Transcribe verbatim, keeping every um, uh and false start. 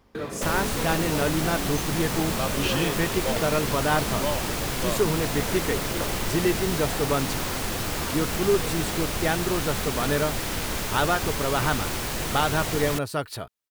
सास जाने नलीमा थुप्रिएको सिन्थेटिक तरल पदार्थ चिसो हुने बित्तिकै जिलेटिन जस्तो बन्छ। यो ठुलो चिजको त्यान्द्रो जस्तो बनेर हावाको प्रवाहमा बाधा पुर्याउन सक्छ।